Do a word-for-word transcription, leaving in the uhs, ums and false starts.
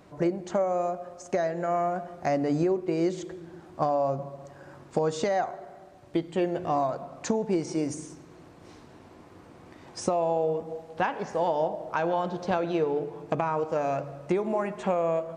printer, scanner, and U disk uh, for share between uh, two P Cs. So that is all I want to tell you about the dual monitor